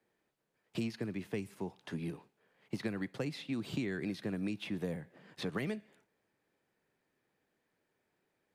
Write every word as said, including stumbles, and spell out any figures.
He's going to be faithful to you. He's going to replace you here, and he's going to meet you there. I said, Raymond,